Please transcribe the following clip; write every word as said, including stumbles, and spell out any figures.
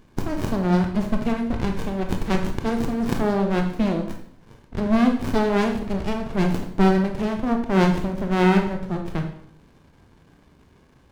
Personal is the chemical action which affects persons whole or things, and makes so life and interest by the mechanical operations of our agriculture.